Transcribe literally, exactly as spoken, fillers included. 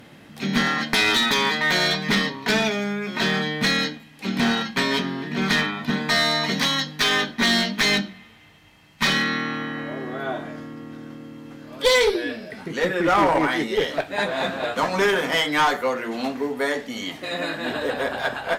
Let it all hang in. Don't let it hang out because it won't go back in.